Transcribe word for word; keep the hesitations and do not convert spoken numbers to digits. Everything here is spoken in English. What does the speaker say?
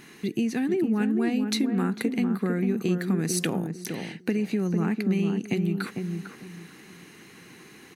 It is only one way to market and grow your e-commerce store. But if you're like me and you